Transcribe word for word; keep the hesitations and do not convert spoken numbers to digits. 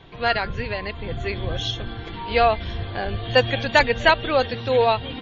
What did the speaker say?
vairāk dzīvē nepiedzīvošu. Jo tad, kad tu tagad saproti to